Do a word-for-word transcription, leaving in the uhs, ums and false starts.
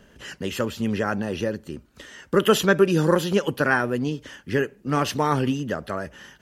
Nejsou s ním žádné žerty. Proto jsme byli hrozně otráveni, že nás má hlídat, ale